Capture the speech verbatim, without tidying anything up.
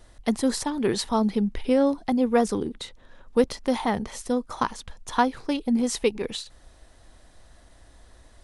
and so Saunders found him pale and irresolute, with the hand still clasped tightly in his fingers.